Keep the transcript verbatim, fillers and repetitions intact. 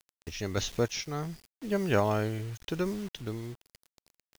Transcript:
Nic nebezpečné. Jdem dělej. Tudum, tudum.